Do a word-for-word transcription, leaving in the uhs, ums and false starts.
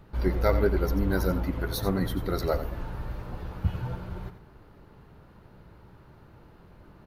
detectable de las minas antipersona y su traslado.